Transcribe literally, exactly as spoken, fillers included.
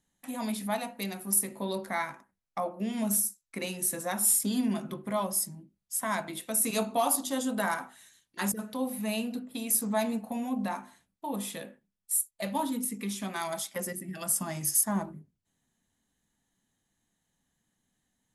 Que realmente vale a pena você colocar algumas crenças acima do próximo, sabe? Tipo assim, eu posso te ajudar, mas eu tô vendo que isso vai me incomodar. Poxa, é bom a gente se questionar, eu acho que às vezes em relação a isso, sabe?